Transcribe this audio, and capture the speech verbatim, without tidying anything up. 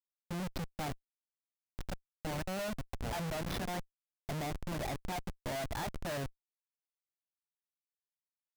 emotional, emotionally attached to it. I serve